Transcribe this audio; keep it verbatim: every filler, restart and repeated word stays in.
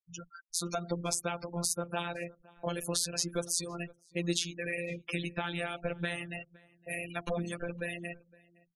Soltanto bastato constatare quale fosse la situazione e decidere che l'Italia per bene e la Puglia per bene